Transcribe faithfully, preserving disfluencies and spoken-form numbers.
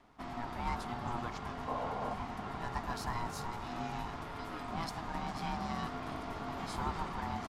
мероприятию нужно. Это касается и места проведения, и сроков проведения.